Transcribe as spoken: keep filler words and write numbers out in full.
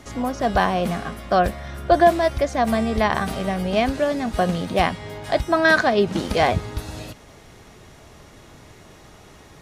mo sa bahay ng aktor, bagamat kasama nila ang ilang miyembro ng pamilya at mga kaibigan.